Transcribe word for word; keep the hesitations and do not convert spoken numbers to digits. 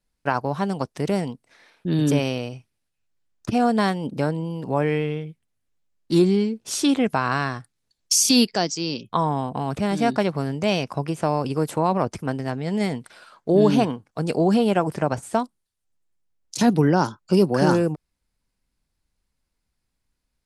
라고 하는 것들은 음, 이제 태어난 년, 월, 일, 시를 봐. 시까지. 어, 어, 태어난 음, 시간까지 보는데 거기서 이거 조합을 어떻게 만드냐면은 음. 오행, 언니 오행이라고 들어봤어? 잘 몰라. 그게 뭐야? 그